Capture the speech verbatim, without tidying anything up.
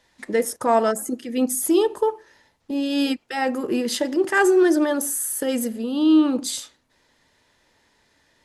da escola às cinco e vinte e cinco e pego e chego em casa mais ou menos seis e vinte.